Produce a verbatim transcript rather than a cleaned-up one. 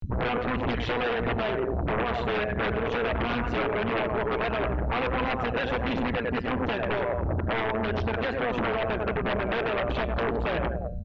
Francuskich szaleje tutaj, to właśnie drużyna Francji obroniła trochę medal, ale Polacy też odnieśli wielki sukces, bo po czterdziestu ośmiu latach zdobywamy medal, a w siatkówce